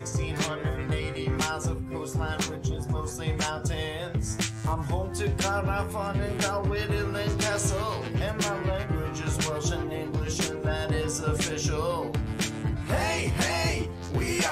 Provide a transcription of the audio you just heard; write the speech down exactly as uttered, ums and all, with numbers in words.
sixteen eighty miles of coastline, which is mostly mountains. I'm home to Garafon and Galwitterland Castle, and my language is Welsh and English, and that is official. Hey, hey, we are